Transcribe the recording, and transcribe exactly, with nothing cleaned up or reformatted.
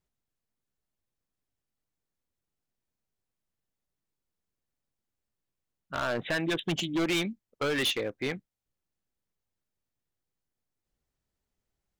Ha, sen diyorsun ki göreyim, öyle şey yapayım.